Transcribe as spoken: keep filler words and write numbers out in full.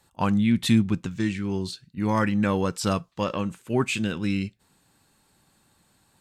on YouTube with the visuals. You already know what's up, but unfortunately,